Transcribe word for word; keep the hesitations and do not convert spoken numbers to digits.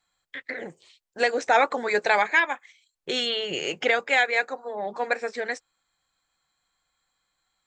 le gustaba como yo trabajaba y creo que había como conversaciones